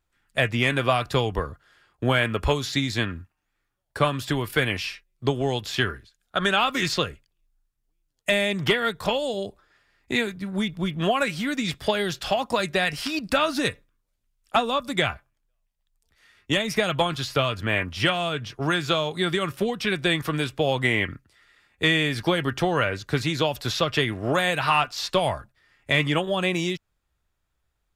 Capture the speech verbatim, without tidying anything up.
at the end of October when the postseason comes to a finish, the World Series. I mean, obviously. And Gerrit Cole, you know, we, we want to hear these players talk like that. He does it. I love the guy. Yeah, he's got a bunch of studs, man. Judge, Rizzo. You know, the unfortunate thing from this ball game is Gleyber Torres because he's off to such a red-hot start. And you don't want any issues.